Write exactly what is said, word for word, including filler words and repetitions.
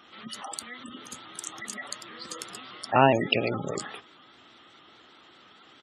I'm getting raped.